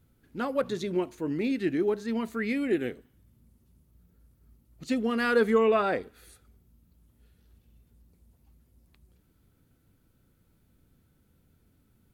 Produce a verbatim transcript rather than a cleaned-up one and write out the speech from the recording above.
Not what does he want for me to do, what does he want for you to do? What's he want out of your life?